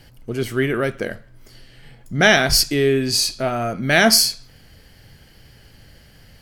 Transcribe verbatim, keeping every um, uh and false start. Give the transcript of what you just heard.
We'll just read it right there. Mass is uh, mass